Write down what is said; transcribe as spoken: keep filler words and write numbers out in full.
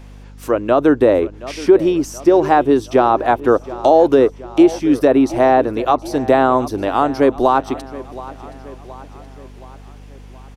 for another day. Should he still have his job after all the issues that he's had and the ups and downs and the Andre Blachik?